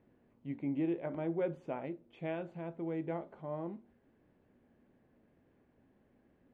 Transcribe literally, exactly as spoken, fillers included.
You can get it at my website, chaz hathaway dot com.